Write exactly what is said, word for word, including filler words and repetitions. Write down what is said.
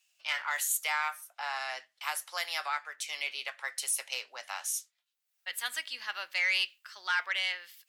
and our staff uh, has plenty of opportunity to participate with us. But it sounds like you have a very collaborative